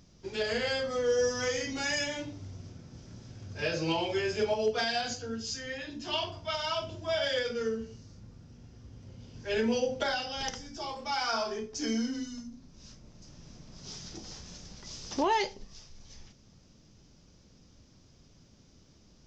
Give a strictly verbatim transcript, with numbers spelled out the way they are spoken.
Never, amen. As long as them old bastards sit and talk about the weather. And them old battle axes talk about it too. What?